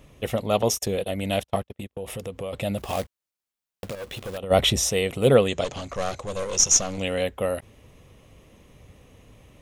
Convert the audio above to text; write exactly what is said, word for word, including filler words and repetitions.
different levels to it. I mean, I've talked to people for the book and the podcast about people that are actually saved literally by punk rock, whether it was a song lyric or